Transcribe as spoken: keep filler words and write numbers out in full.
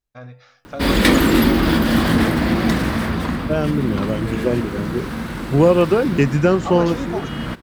Yani sen Beğendim ya, ben güzel gidendi. Bu arada yediden sonrası